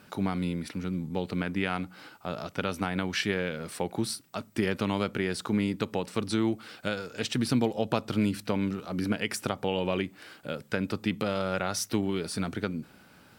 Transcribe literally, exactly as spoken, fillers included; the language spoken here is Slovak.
prieskumami, myslím, že bol to Median a, a teraz najnovšie Focus. A tieto nové prieskumy to potvrdzujú. Ešte by som bol opatrný v tom, aby sme extrapolovali tento typ rastu. Ja si napríklad